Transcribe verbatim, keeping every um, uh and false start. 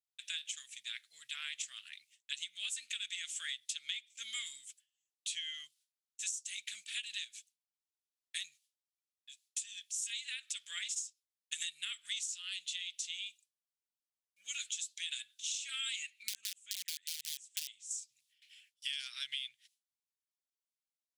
get that trophy back or die trying. That he wasn't going to be afraid to make the move to to stay competitive. And to say that to Bryce and then not re-sign J T would have just been a giant middle finger in his face. Yeah, I mean,